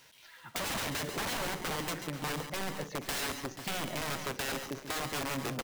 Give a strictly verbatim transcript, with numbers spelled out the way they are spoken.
The primary products include N-acetylcysteine, N-acetylcysteine,